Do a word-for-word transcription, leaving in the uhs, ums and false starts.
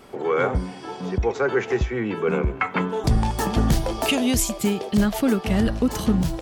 C'est pour ça que je t'ai suivi, bonhomme. Curiosité, l'info locale autrement.